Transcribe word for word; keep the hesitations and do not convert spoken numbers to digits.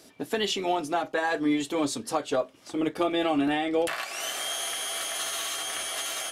The finishing one's not bad when you're just doing some touch-up. So I'm going to come in on an angle.